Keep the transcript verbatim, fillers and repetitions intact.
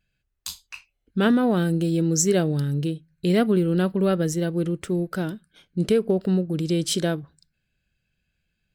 Maama wange ye muzira wange era buli lunaku lw'abazira bwe lutuuka nteekwa okumugulira ekirabo.